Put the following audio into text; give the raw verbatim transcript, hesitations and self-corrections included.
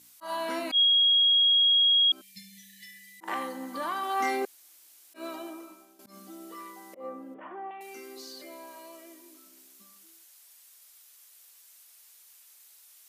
And I feel impatient.